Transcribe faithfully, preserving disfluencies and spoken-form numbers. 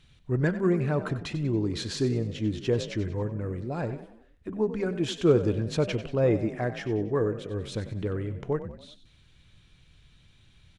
Remembering how continually Sicilians use gesture in ordinary life, it will be understood that in such a play the actual words are of secondary importance.